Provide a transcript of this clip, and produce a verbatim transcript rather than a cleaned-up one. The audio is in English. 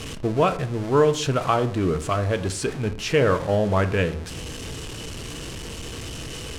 But what in the world should I do if I had to sit in a chair all my days?